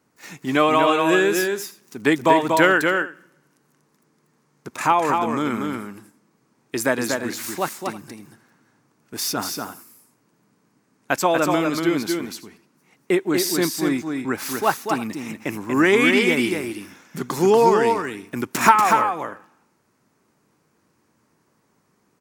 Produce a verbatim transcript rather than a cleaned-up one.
You know what, you know all, what it, all is? it is? It's a big, it's ball, a big of ball dirt. of dirt. The power, the power of, the of the moon is that, is that it's reflecting, reflecting the sun. The sun. That's all That's that moon was doing, doing this week. It was, it was simply, simply reflecting, reflecting and radiating, radiating the glory, glory and the power, power